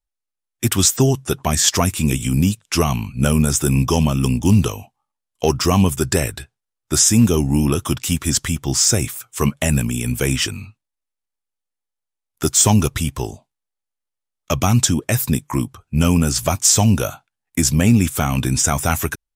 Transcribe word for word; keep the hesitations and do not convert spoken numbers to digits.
It was thought that by striking a unique drum known as the Ngoma Lungundo, or Drum of the Dead, the Singo ruler could keep his people safe from enemy invasion. The Tsonga people. A Bantu ethnic group known as Vatsonga is mainly found in South Africa.